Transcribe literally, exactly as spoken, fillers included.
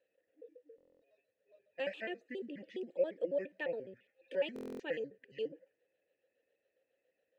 I have been looking all over town, trying to find you.